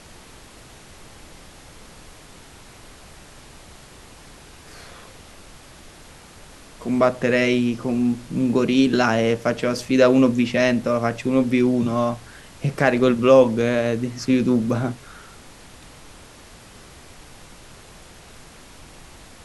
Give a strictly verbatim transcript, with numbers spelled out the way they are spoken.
Combatterei con un gorilla e faccio la sfida uno vu cento, faccio uno vu uno e carico il vlog eh, di- su YouTube.